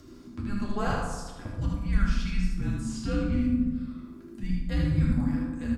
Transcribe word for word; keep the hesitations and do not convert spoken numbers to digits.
But in the last couple of years, she's been studying the Enneagram and